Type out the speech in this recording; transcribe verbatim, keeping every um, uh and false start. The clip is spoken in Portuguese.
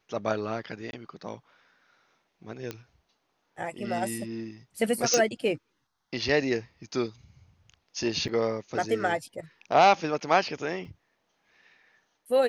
trabalho lá, acadêmico e tal. Maneiro. Ah, que massa. E... Você fez faculdade de quê? Engenharia. E tu? Você chegou a fazer... Matemática. Ah, fez matemática também? Foi.